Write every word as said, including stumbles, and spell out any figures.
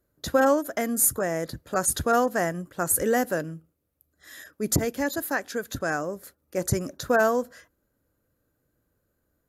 twelve n squared plus twelve n plus eleven. We take out a factor of twelve, getting twelve